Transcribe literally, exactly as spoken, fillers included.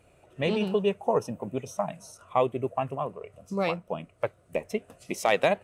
Maybe mm-hmm. it will be a course in computer science, how to do quantum algorithms right. at one point. But that's it. Beside that,